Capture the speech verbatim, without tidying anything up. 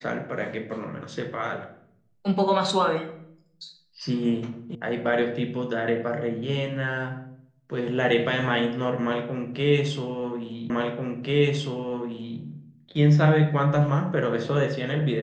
sal para que por lo menos sepa algo. Un poco más suave. Sí, hay varios tipos de arepa rellena, pues la arepa de maíz normal con queso y normal con queso y quién sabe cuántas más, pero eso decía en el video.